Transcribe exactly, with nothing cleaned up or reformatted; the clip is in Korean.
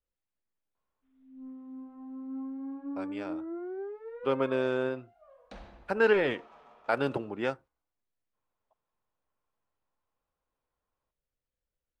아니야. 그러면은 하늘을 나는 동물이야?